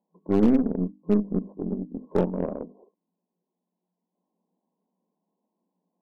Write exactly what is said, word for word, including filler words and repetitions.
green and crimson swimming before my eyes.